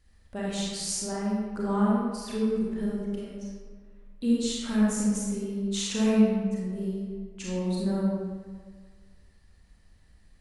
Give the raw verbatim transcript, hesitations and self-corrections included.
Besh's sleigh glides through the pillared gate. Each prancing steed, straining to lead, draws no